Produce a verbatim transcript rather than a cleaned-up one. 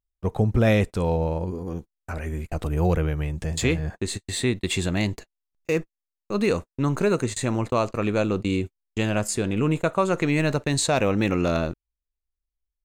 completo, avrei dedicato le ore ovviamente. Sì, eh. sì, sì, sì, decisamente. E oddio, non credo che ci sia molto altro a livello di generazioni. L'unica cosa che mi viene da pensare, o almeno la,